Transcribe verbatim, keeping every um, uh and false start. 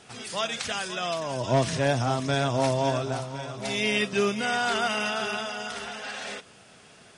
باریکالله آخه همه عالم میدونن